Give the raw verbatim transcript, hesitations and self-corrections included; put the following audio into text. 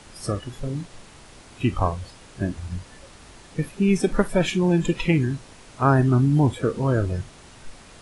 Certainly? She paused, then added, if he's a professional entertainer, I'm a motor oiler.